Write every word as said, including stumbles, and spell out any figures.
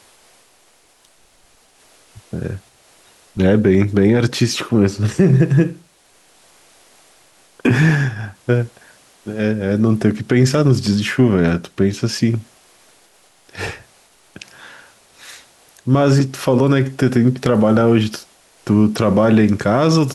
É, é bem, bem artístico mesmo. É, é, é, não tem o que pensar nos dias de chuva, é, tu pensa assim. Mas e tu falou, né, que tu tem que trabalhar hoje. Tu, tu trabalha em casa ou